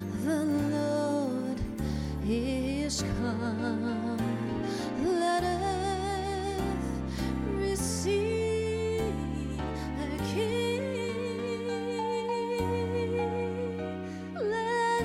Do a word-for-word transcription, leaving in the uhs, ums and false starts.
The Lord is come. Let earth receive a King.